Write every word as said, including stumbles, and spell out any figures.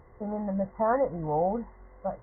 and in the maternity ward, but